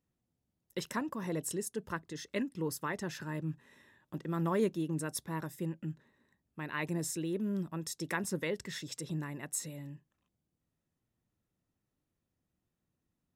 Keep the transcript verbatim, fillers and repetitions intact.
Ich kann Kohellets Liste praktisch endlos weiterschreiben und immer neue Gegensatzpaare finden, mein eigenes Leben und die ganze Weltgeschichte hinein erzählen.